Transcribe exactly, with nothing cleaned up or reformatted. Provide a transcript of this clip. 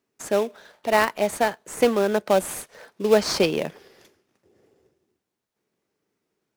para essa semana pós lua cheia.